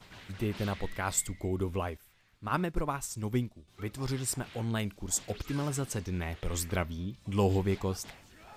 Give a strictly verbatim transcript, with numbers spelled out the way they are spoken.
Vítejte na podcastu Code of Life. Máme pro vás novinku. Vytvořili jsme online kurz optimalizace dne pro zdraví, dlouhověkost